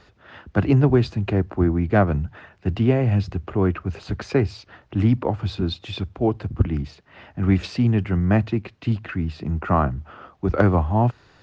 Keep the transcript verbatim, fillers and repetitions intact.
But in the Western Cape where we govern, the D A has deployed with success LEAP officers to support the police, and we've seen a dramatic decrease in crime, with over half